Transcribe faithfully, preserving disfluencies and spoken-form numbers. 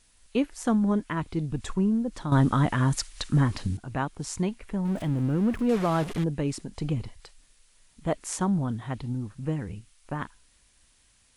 If someone acted between the time I asked Matten about the snake film and the moment we arrived in the basement to get it, that someone had to move very fast.